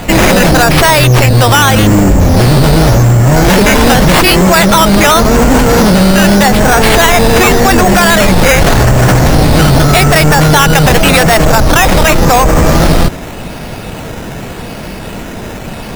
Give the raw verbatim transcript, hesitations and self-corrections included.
sei cento vai, destra cinque occhio, destra sei, cinque lunga la rete e trenta stacca per bivio destra tre, corretto.